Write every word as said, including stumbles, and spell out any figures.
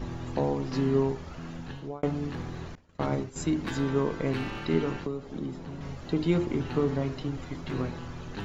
four zero one five six zero and date of birth is thirtieth April nineteen fifty-one.